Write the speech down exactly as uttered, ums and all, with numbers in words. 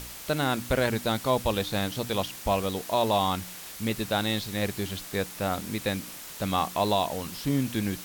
Tänään perehdytään kaupalliseen sotilaspalvelualaan. Mietitään ensin erityisesti, että miten tämä ala on syntynyt